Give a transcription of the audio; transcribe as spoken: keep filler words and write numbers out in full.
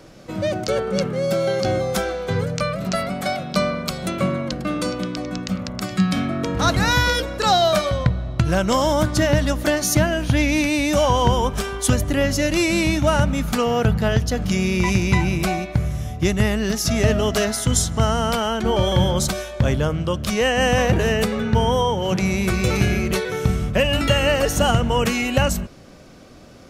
La noche le ofrece al río su estrellerío a mi flor calchaquí, y en el cielo de sus manos bailando quieren morir. El desamor y las